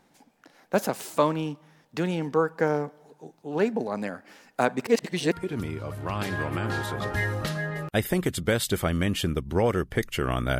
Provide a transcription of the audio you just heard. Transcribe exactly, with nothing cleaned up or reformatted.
That's a phony Dooney and Burke uh, label on there. Uh, because it's the epitome of Rhine romanticism. I think it's best if I mention the broader picture on that.